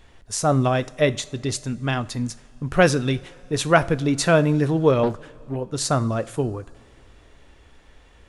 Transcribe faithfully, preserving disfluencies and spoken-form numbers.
The sunlight edged the distant mountains, and presently this rapidly turning little world brought the sunlight forward.